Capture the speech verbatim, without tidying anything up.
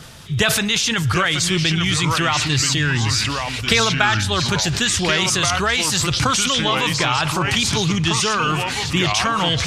definition of grace definition we've been using throughout this series. Throughout this Caleb Batchelor series. puts it this way. He says, grace is the personal love of God for people who deserve the eternal